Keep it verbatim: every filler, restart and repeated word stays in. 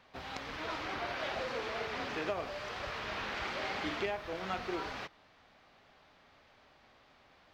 Vencedor. Y queda con una cruz.